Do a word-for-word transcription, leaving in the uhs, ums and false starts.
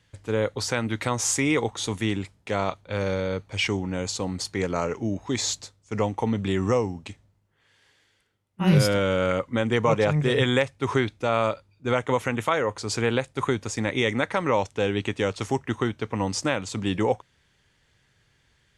Och sen du kan se också vilka eh, personer som spelar oschysst. För de kommer bli rogue. Mm. Eh, men det är bara det att det är lätt att skjuta. Det verkar vara friendly fire också. Så det är lätt att skjuta sina egna kamrater. Vilket gör att så fort du skjuter på någon snäll så blir du också